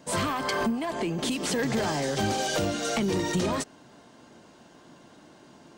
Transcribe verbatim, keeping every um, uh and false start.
It's hot, nothing keeps her drier. And with the